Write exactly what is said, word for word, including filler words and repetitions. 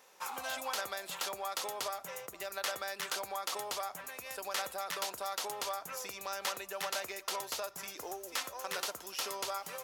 She want a man, she can walk over. Me have another man, you can walk over. So when I talk, don't talk over. See my money, you wanna get closer. T O, I'm not a pushover.